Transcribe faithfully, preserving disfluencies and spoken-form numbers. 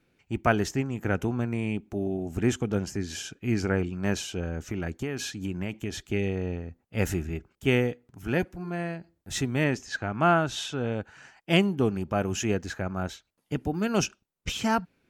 Οι Παλαιστίνοι κρατούμενοι που βρίσκονταν στις Ισραηλινές φυλακές, γυναίκες και έφηβοι. Και βλέπουμε σημαίες της Χαμάς, έντονη παρουσία της Χαμάς. Επομένως, ποια